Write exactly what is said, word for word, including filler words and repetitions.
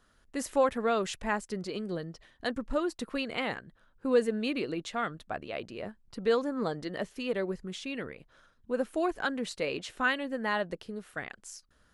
This Forteroche passed into England and proposed to Queen Anne, who was immediately charmed by the idea, to build in London a theatre with machinery, with a fourth understage finer than that of the King of France.